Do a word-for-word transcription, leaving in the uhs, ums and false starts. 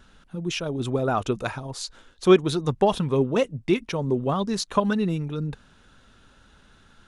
I wish I was well out of the house, so it was at the bottom of a wet ditch on the wildest common in England.